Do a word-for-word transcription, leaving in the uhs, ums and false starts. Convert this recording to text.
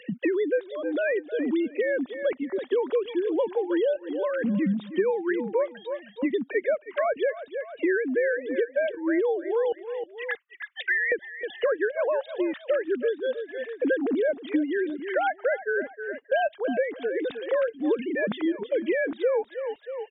The weekends, but you can still go to your local Walmart. You can still read books. You can pick up projects here and there and get that real world. Start your L L C, start your business, and then when you have two years of track record, that's when banks are going to start looking at you again. So